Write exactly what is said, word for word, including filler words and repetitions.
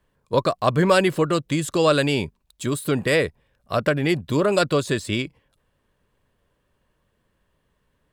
ఒక అభిమాని ఫోటో తీస్కోవాలని చూస్తుంటే అతడిని దూరంగా తోసేసి,